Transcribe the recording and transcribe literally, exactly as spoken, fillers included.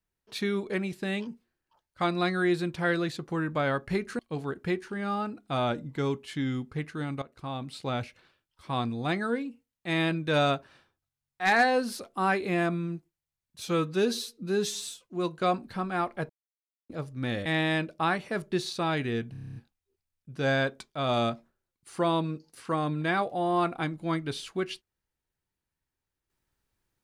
to anything, Conlangery is entirely supported by our patron over at Patreon. Uh, go to patreon.com slash Conlangery. And uh, as I am, so this this will come, come out at the beginning of May. And I have decided that uh, from, from now on, I'm going to switch